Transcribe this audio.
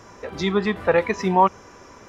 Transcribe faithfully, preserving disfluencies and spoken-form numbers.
अजीब अजीब तरह के सीमोन